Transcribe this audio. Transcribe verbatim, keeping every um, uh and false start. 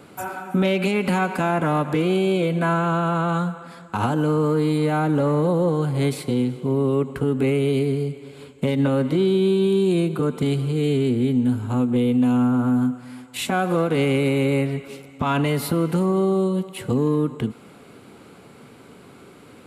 মেঘে ঢাকা রবে না, আলোয় আলো হেসে উঠবে, এ নদী গতিহীন হবে না। সাগরের পানে শুধু ছুট